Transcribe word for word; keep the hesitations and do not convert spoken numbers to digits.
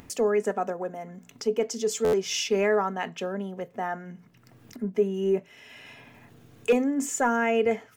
stories of other women, to get to just really share on that journey with them. The inside